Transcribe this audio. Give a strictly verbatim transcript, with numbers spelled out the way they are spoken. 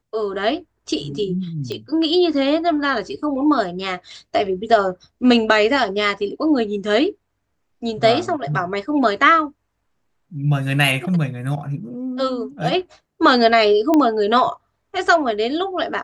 Ừ đấy, chị thì chị cứ nghĩ như thế, nên ra là chị không muốn mời ở nhà. Tại vì bây giờ mình bày ra ở nhà thì lại có người nhìn thấy, nhìn thấy Vâng, xong lại bảo mày không mời tao. mời người này không mời người nọ thì cũng Ừ ấy. đấy, mời người này không mời người nọ, thế xong rồi đến lúc lại bảo